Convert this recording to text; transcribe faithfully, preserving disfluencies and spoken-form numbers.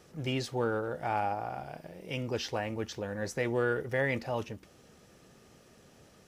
These were uh, English language learners. They were very intelligent